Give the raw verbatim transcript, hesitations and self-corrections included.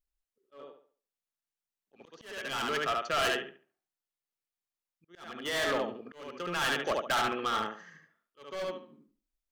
ผมก็เครียดจากงานด้วยครับใช่ทุกอย่างมันแย่ลงผมโดนเจ้านายกดดันมาแล้วก็